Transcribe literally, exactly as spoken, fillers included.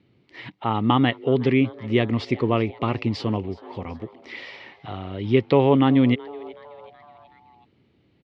A máme Audrey diagnostikovali Parkinsonovú chorobu. Je toho na ňu